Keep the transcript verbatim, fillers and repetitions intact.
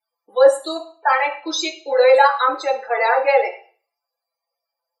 वस्तूक ताणें कुशीक उडयला आमचें घड्याळ गेलें.